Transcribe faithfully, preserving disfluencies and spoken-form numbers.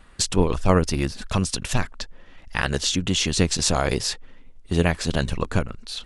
Postal authority is a constant fact, and its judicious exercise is an accidental occurrence.